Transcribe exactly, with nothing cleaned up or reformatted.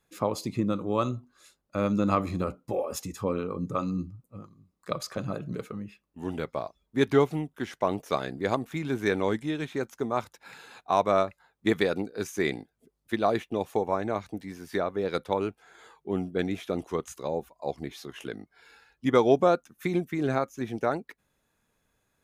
Faustdick hinter den Ohren. Ähm, dann habe ich gedacht, boah, ist die toll. Und dann ähm, gab es kein Halten mehr für mich. Wunderbar. Wir dürfen gespannt sein. Wir haben viele sehr neugierig jetzt gemacht, aber wir werden es sehen. Vielleicht noch vor Weihnachten dieses Jahr wäre toll und wenn nicht, dann kurz drauf, auch nicht so schlimm. Lieber Robert, vielen, vielen herzlichen Dank.